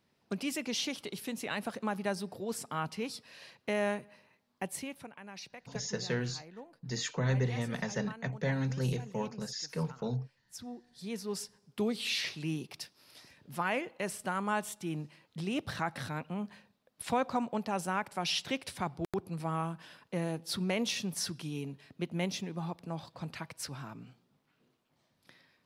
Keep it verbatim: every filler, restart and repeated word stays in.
Und diese Geschichte, ich finde sie einfach immer wieder so großartig, äh, Predecessors described him as an apparently effortless skillful, zu Jesus durchschlägt, weil es damals den Leprakranken vollkommen untersagt war, strikt verboten war, äh, zu Menschen zu gehen, mit Menschen überhaupt noch Kontakt zu haben.